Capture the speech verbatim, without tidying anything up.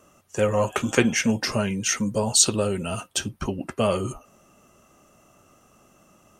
There are conventional trains from Barcelona to Portbou.